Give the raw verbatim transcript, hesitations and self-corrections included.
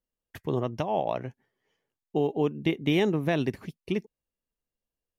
på några dagar. Och, och det, det är ändå väldigt skickligt